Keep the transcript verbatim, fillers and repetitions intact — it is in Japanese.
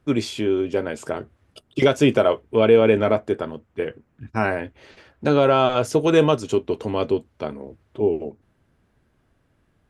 グリッシュじゃないですか。気がついたら我々習ってたのって。はい。だから、そこでまずちょっと戸惑ったのと、